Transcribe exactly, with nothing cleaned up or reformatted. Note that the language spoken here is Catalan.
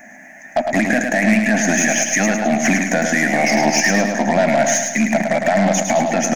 Aplica tècniques de gestió de conflictes i resolució de problemes, interpretant les pautes